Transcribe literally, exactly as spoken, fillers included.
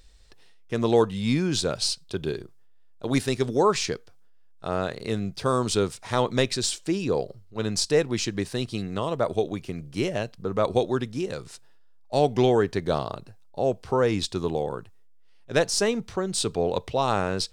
can the Lord use us to do? We think of worship uh, in terms of how it makes us feel, when instead we should be thinking not about what we can get, but about what we're to give. All glory to God, all praise to the Lord. And that same principle applies